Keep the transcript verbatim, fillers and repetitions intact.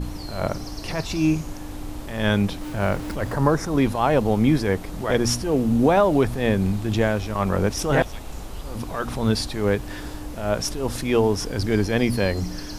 uh, catchy and uh, like commercially viable music right. that is still well within the jazz genre, that still yeah. has of artfulness to it, uh, still feels as good as anything.